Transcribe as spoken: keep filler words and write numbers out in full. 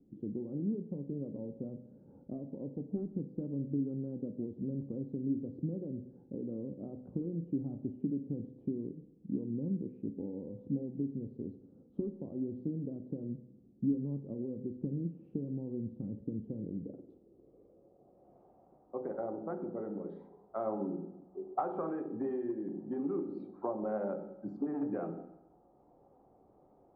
ago. And you were talking about uh, uh, for, for portrait seven billion that was meant for S M Es. As Smedan, you know, uh, claimed to have distributed to your membership or small businesses. So far, you're saying that um, you're not aware of this. Can you share more insight concerning that? Okay, um, thank you very much. Um, actually, the the news from uh, the Smithsonian